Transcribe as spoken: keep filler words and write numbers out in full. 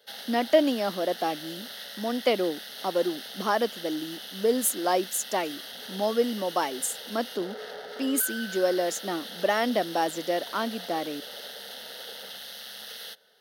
ನಟನೆಯ ಹೊರತಾಗಿ, ಮೊಂಟೆರೊ ಅವರು ಭಾರತದಲ್ಲಿ ವಿಲ್ಸ್ ಲೈಫ್ ಸ್ಟೈಲ್, ಮೊವಿಲ್ ಮೊಬೈಲ್ಸ್ ಮತ್ತು ಪಿ.ಸಿ. ಜ್ಯುವೆಲರ್ಸ್‌ನ ಬ್ರಾಂಡ್ ಅಂಬಾಸಿಡರ್ ಆಗಿದ್ದಾರೆ.